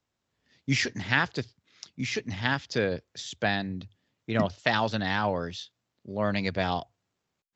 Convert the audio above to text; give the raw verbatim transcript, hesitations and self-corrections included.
You shouldn't have to. You shouldn't have to spend, you know, a thousand hours learning about